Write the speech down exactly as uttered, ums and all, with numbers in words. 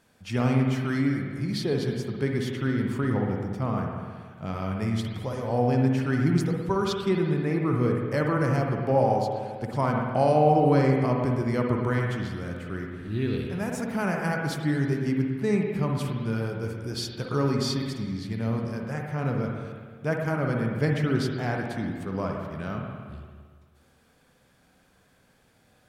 giant tree. He says it's the biggest tree in Freehold at the time. Uh, and they used to play all in the tree. He was the first kid in the neighborhood ever to have the balls to climb all the way up into the upper branches of that tree. Really? And that's the kind of atmosphere that you would think comes from the the, the, the early sixties. You know, that, that kind of a that kind of an adventurous attitude for life. You know.